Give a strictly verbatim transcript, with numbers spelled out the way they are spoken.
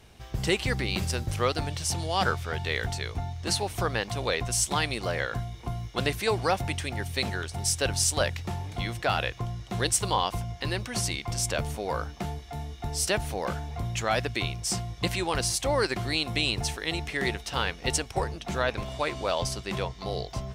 Take your beans and throw them into some water for a day or two. This will ferment away the slimy layer. When they feel rough between your fingers instead of slick, you've got it. Rinse them off and then proceed to step four. Step four. Dry the beans. If you want to store the green beans for any period of time, it's important to dry them quite well so they don't mold.